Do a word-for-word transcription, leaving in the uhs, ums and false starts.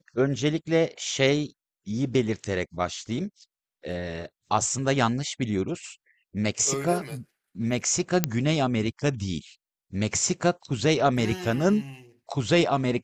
Öncelikle şeyi belirterek başlayayım. Ee, aslında yanlış biliyoruz. Öyle Meksika mi? Meksika Güney Amerika değil. Meksika Kuzey Amerika'nın Hmm. Kuzey Amerika